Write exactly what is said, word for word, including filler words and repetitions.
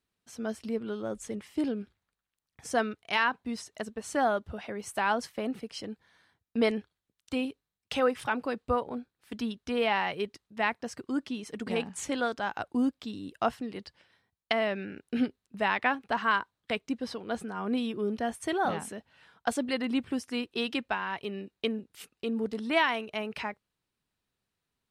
som også lige er blevet lavet til en film, som er bys, altså baseret på Harry Styles fanfiction, men det kan jo ikke fremgå i bogen, fordi det er et værk, der skal udgives, og du kan ja. ikke tillade dig at udgive offentligt øhm, værker, der har rigtige personers navne i, uden deres tilladelse. Ja. Og så bliver det lige pludselig ikke bare en, en, en modellering af en karakter,